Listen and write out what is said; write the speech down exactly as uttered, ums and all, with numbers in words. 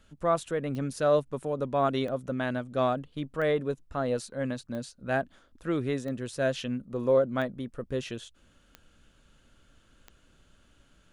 Prostrating himself before the body of the man of God, he prayed with pious earnestness that, through his intercession, the Lord might be propitious